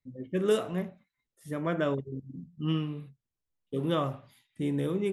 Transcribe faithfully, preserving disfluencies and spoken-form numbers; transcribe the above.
về chất lượng ấy thì sẽ bắt đầu. Ừ, đúng rồi. Thì nếu như